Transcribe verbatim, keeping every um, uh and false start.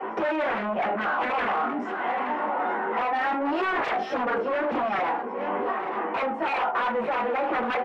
staring at my arms, and I knew that she was looking at it. And so I decided, okay,